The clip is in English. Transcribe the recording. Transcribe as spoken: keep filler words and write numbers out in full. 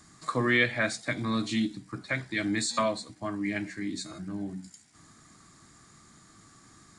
If Korea has technology to protect their missiles upon re-entry is unknown.